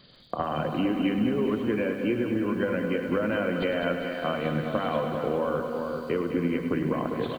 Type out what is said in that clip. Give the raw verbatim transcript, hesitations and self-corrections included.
Uh, you, you knew it was going to, either we were going to get run out of gas uh, in the crowd, or, or it was going to get pretty raucous.